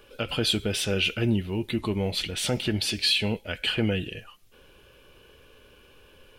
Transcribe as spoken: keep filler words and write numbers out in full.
Après ce passage à niveau que commence la cinquième section à crémaillère.